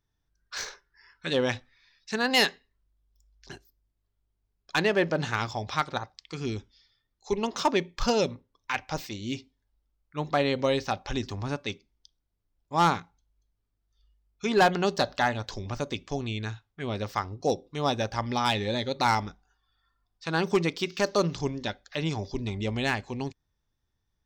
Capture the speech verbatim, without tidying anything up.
เข้าใจไหมฉะนั้นเนี่ยอันนี้เป็นปัญหาของภาครัฐก็คือคุณต้องเข้าไปเพิ่มอัดภาษีลงไปในบริษัทผลิตถุงพลาสติกว่าเฮ้ยรัฐมันต้องจัดการกับถุงพลาสติกพวกนี้นะไม่ว่าจะฝังกบไม่ว่าจะทำลายหรืออะไรก็ตามอ่ะฉะนั้นคุณจะคิดแค่ต้นทุนจากไอ้นี่ของคุณอย่างเดียวไม่ได้คุณต้อง